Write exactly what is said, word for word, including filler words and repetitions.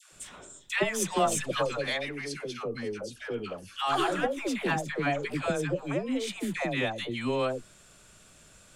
James wants to know about any research on me that's fit enough. Uh, I don't think she has to, mate, because when she found out that you're